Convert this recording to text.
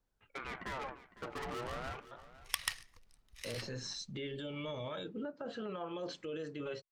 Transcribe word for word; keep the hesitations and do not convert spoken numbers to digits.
এসএসডির জন্য এগুলো তো আসলে নর্মাল স্টোরেজ ডিভাইস